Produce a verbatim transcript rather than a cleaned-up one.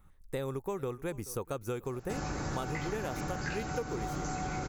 তেওঁলোকৰ দলটোৱে বিশ্বকাপ জয় কৰোঁতে মানুহবোৰে ৰাস্তাত নৃত্য কৰিছিল।